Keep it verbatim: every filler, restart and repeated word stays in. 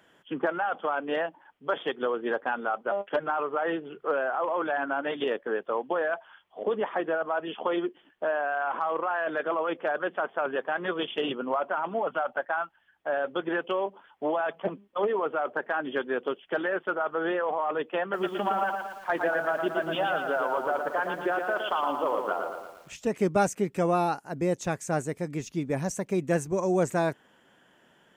چونکە ناتوانێ بەشێک لە وەزیرەکان لابدا کە ناڕزایی ئەو ئەو لایەنانەی لێکرێتەوە. بۆیە خودی حەیدەرابادیش خۆی هاوڕایە لەگەڵ ئەوەی کە بێت چاکسازیەکانی ڕێشەیی بن، واتە هەموو وەزارەتەکان بگرێتەوە و کەمەوەی وەزارەتەکانی ژەگرێتەوە، چکە لە ئێستادا بەوێ ئەو هەواڵەی کە ئێمە بچوومانە حەیدەرابادی بەنیازە وەزارەتەکانی بگاتە شانزە وەزارەت. شتێکی باس کردکەوە ئەبێت چاکسازیەکە گشتگیر بێ، هەستەکەی دەست بۆ ئەو وەزارەت